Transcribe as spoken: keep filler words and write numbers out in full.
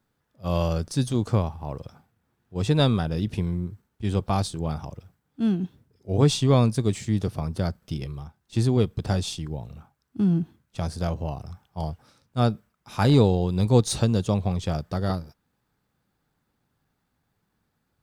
呃自住客好了，我现在买了一坪，比如说八十万好了，嗯，我会希望这个区域的房价跌吗？其实我也不太希望了，嗯，讲实在话了哦。那还有能够撑的状况下，大概